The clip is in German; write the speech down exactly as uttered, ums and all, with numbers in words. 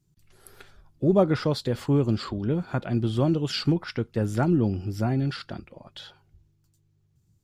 Obergeschoss der früheren Schule hat ein besonderes Schmuckstück der Sammlung seinen Standort.